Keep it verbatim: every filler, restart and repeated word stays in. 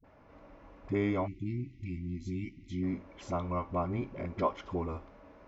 Tay Yong Kwang Amy Ji Sarangapani and George Collyer